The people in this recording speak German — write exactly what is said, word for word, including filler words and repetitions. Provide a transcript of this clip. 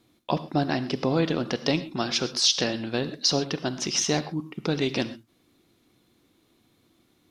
Ob man ein Gebäude unter Denkmalschutz stellen will, sollte man sich sehr gut überlegen.